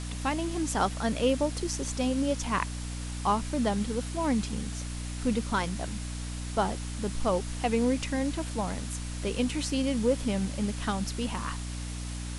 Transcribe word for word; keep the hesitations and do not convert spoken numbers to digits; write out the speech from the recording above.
finding himself unable to sustain the attack, offered them to the Florentines, who declined them. But the Pope, having returned to Florence, they interceded with him in the Count's behalf.